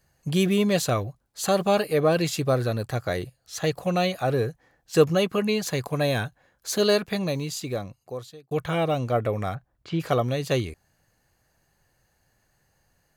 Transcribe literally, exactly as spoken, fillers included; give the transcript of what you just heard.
गिबि मेचआव सार्भार एबा रिसीभार जानो थाखाय सायख'नाय आरो जोबनायफोरनि सायख'नाया सोलेर फेंनायनि सिगां गरसे गथा रां गारदावना थि खालामनाय जायो।